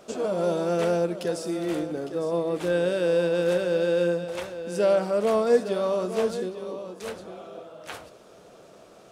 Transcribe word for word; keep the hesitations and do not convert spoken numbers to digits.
هر کسی نداده زهرا اجازه